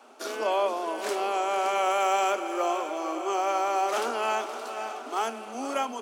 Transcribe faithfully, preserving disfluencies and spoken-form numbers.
خواهر را من مورم